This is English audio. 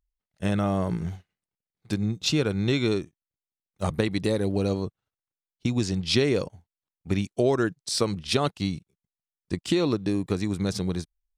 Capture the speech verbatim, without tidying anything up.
and um, the she had a nigga, a baby daddy or whatever. He was in jail, but he ordered some junkie to kill the dude because he was messing with his